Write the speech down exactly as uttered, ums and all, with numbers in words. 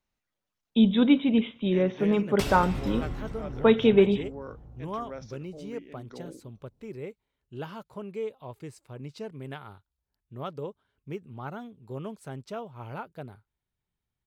I giudici di stile sono importanti poiché veri- ᱱᱚᱣᱟ ᱵᱟᱹᱱᱤᱡᱽᱭᱟᱹ ᱯᱟᱧᱪᱟ ᱥᱚᱢᱯᱚᱛᱛᱤ ᱨᱮ ᱞᱟᱦᱟ ᱠᱷᱚᱱ ᱜᱮ ᱚᱯᱷᱤᱥ ᱯᱷᱟᱨᱱᱤᱪᱟᱨ ᱢᱮᱱᱟᱜᱼᱟ ᱾ ᱱᱚᱣᱟ ᱫᱚ ᱢᱤᱫ ᱢᱟᱨᱟᱝ ᱜᱚᱱᱚᱝ ᱥᱟᱧᱪᱟᱣ ᱦᱟᱦᱟᱲᱟᱜ ᱠᱟᱱᱟ ᱾